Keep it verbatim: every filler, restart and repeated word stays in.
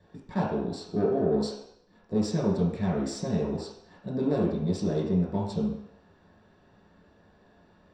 with paddles or oars. They seldom carry sails, and the loading is laid in the bottom.